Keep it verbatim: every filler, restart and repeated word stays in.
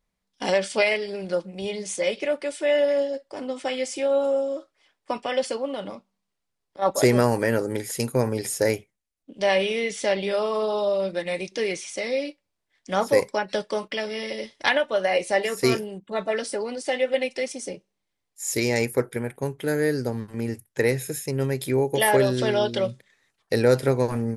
A ver, fue el dos mil seis, creo que fue cuando falleció Juan Pablo segundo, ¿no? No me Sí, más acuerdo. o menos, dos dos mil cinco dos mil seis. De ahí salió Benedicto dieciséis. No, pues Sí, ¿cuántos cónclaves? Ah, no, pues de ahí salió sí, con Juan Pablo segundo, salió Benedicto dieciséis. sí, ahí fue el primer cónclave, el dos mil trece si no me equivoco, fue Claro, fue el otro. el, el otro con